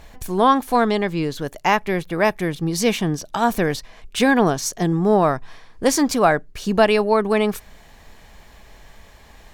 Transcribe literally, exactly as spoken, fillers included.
long-form interviews with actors, directors, musicians, authors, journalists, and more. Listen to our Peabody Award-winning